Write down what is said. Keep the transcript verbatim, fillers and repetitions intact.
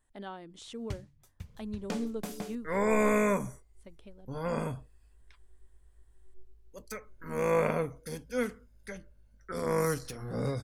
and I am sure I need only look at you, uh, said Caleb. Uh, what the? Uh, uh, uh,